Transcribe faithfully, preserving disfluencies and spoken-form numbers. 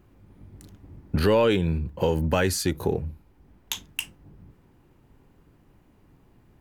Drawing of bicycle.